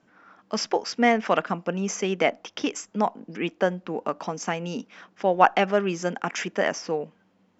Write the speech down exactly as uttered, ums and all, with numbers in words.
a spokesman for the company said that tickets not returned to a consignee for whatever reason are treated as sold